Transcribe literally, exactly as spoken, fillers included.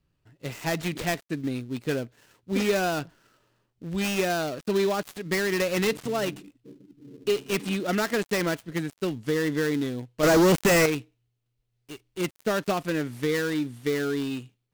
Had you texted me, we could have. We uh, we uh, so we watched Barry today, and it's like, if you, I'm not gonna say much because it's still very, very new, but I will say, it, it starts off in a very, very